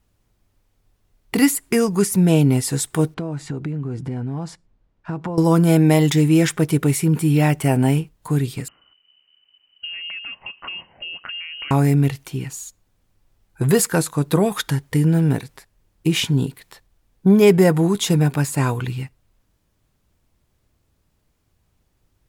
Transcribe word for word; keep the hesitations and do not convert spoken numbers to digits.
Tris ilgus mėnesius po to siaubingos dienos Apolonija meldžia Viešpatį pasiimti ją tenai, kur jis laukia mirties. Viskas, ko trokšta, tai numirt, išnykt, nebebūt šiame pasaulyje.